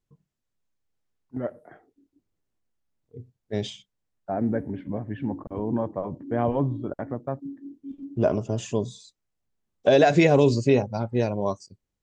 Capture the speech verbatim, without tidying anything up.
لا. ماشي. عندك مش ما فيش مكرونة، طب فيها رز الأكلة بتاعتك؟ لا ما فيهاش رز. آه لا فيها رز، فيها فيها, فيها لا مؤاخذة.